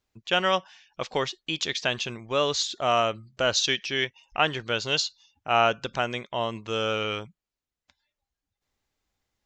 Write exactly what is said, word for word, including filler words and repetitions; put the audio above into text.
in general. Of course, each extension will uh, best suit you and your business uh, depending on the